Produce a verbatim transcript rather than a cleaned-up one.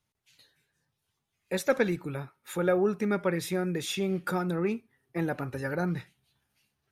Esta película fue la última aparición de Sean Connery en la pantalla grande.